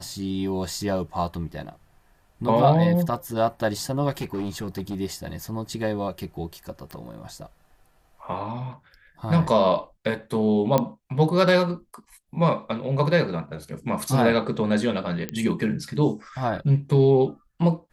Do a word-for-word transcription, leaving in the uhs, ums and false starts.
話をし合うパートみたいなのが、えー、ふたつあったりしたのが結構印象的でしたね。その違いは結構大きかったと思いました。ああ、なはい。んか、えっと、まあ、僕が大学、まあ、あの音楽大学だったんですけど、まあ、普通の大はい。学と同じような感じで授業を受けるんですけど、はい。うんと、まあ、